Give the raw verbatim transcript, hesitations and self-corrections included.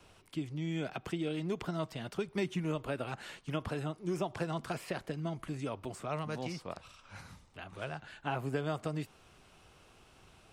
qui est venu a priori nous présenter un truc, mais qui nous en présentera, qui nous en, présente, nous en présentera certainement plusieurs. Bonsoir Jean-Baptiste. Bonsoir. Ben voilà. Ah, vous avez entendu